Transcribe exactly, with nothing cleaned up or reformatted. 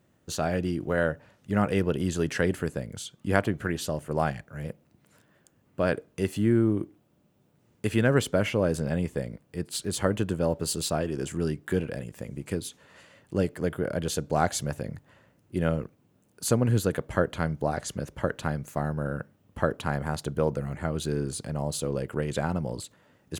society where you're not able to easily trade for things. You have to be pretty self-reliant, right? But if you if you never specialize in anything, it's it's hard to develop a society that's really good at anything, because like like I just said, blacksmithing, you know, someone who's like a part-time blacksmith, part-time farmer, part-time has to build their own houses and also like raise animals is